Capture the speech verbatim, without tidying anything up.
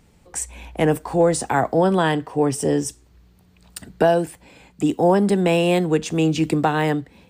and of course our online courses, both the on-demand, which means you can buy them